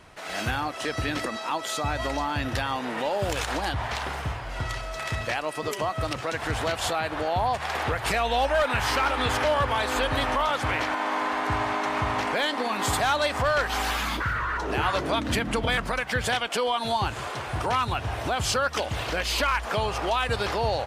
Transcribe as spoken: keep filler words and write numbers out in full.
And now tipped in from outside the line, down low it went. Battle for the puck on the Predators' left side wall. Raquel over, and a shot on the score by Sidney Crosby. Penguins tally first. Now the puck tipped away, and Predators have a two on one. Granlund, left circle. The shot goes wide of the goal.